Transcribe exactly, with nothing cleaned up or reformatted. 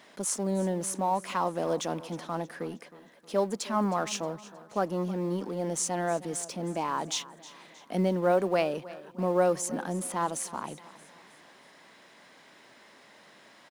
a saloon in a small cow village on Quintana Creek, killed the town marshal, plugging him neatly in the center of his tin badge, and then rode away, morose and unsatisfied.